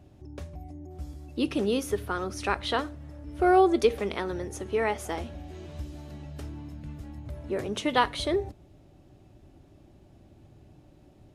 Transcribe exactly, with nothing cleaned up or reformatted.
You can use the funnel structure for all the different elements of your essay. Your introduction,